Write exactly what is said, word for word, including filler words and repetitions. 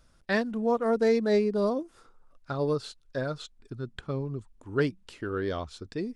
And what are they made of? Alice asked in a tone of great curiosity.